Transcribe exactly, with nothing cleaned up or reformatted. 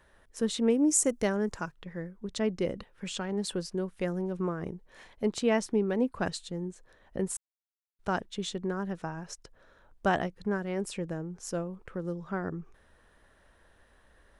So she made me sit down and talk to her, which I did, for shyness was no failing of mine, and she asked me many questions, and thought she should not have asked, but I could not answer them, so 'twere little harm.